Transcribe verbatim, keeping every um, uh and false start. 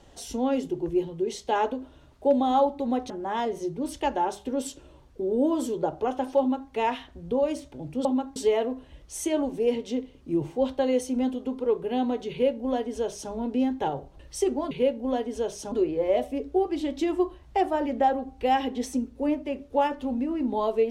ações do governo do estado, como a automática análise dos cadastros, o uso da plataforma C A R dois ponto zero, selo verde e o fortalecimento do programa de regularização ambiental. Segundo a regularização do I E F, o objetivo é validar o C A R de cinquenta e quatro mil imóveis